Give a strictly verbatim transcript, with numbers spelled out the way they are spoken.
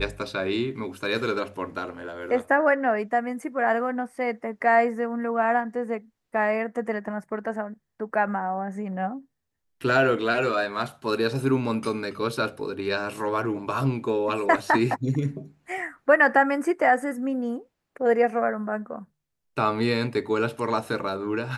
ya estás ahí. Me gustaría teletransportarme, la verdad. Está bueno, y también si por algo, no sé, te caes de un lugar antes de caer, te teletransportas a un- tu cama o así, ¿no? Claro, claro. Además, podrías hacer un montón de cosas. Podrías robar un banco o algo así. Bueno, también si te haces mini, podrías robar un banco. También te cuelas por la cerradura.